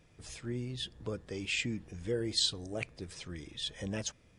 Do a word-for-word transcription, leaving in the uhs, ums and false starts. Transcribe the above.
Threes, but they shoot very selective threes, and that's